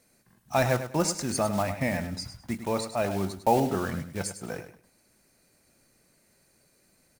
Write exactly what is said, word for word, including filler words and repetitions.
I have blisters on my hands because I was bouldering yesterday.